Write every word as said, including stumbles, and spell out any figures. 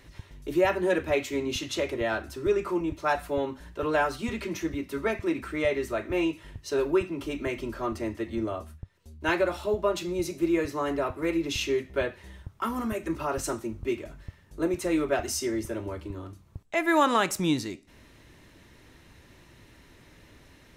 If you haven't heard of Patreon, you should check it out. It's a really cool new platform that allows you to contribute directly to creators like me so that we can keep making content that you love. Now, I got a whole bunch of music videos lined up, ready to shoot, but I want to make them part of something bigger. Let me tell you about this series that I'm working on. Everyone likes music.